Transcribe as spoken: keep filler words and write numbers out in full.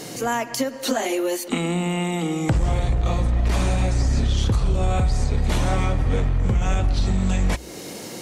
Like to play with mm, rite of passage, classic habit, imagining